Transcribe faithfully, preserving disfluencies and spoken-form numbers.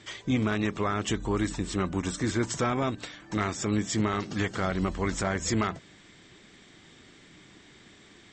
i manje plaće korisnicima budžetskih sredstava, nastavnicima, ljekarima, policajcima.